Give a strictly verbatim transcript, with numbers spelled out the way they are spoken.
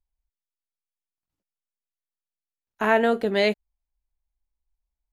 Ah, no, que me